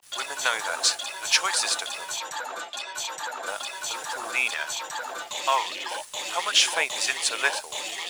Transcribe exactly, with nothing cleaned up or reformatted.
Women know that. The choicest of them. The little Nina. Oh, how much fame is in so little?